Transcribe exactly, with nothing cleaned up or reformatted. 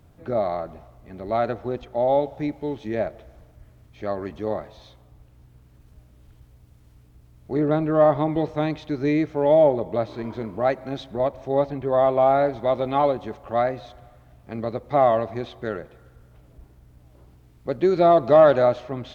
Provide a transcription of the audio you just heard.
God, in the light of which all peoples yet shall rejoice. We render our humble thanks to Thee for all the blessings and brightness brought forth into our lives by the knowledge of Christ and by the power of His Spirit. But do Thou guard us from